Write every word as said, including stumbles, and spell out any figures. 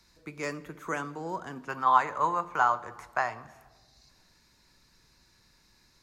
began to tremble and the Nile overflowed its banks.